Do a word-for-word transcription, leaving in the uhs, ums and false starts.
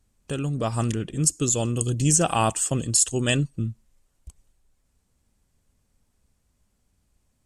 Die Darstellung behandelt insbesondere diese Art von Instrumenten.